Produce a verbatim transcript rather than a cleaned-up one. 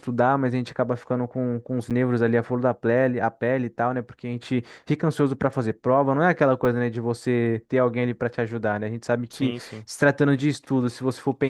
estudar, mas a gente acaba ficando com, com os nervos ali, a flor da pele, a pele e tal, né? Porque a gente fica ansioso para fazer prova, não é aquela coisa, né, de você ter alguém ali para te ajudar, né? A gente sabe que Sim, sim. se tratando de estudo, se você for